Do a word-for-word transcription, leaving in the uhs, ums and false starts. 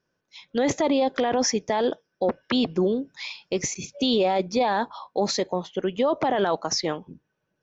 No estaría claro si tal oppidum existía ya o se construyó para la ocasión.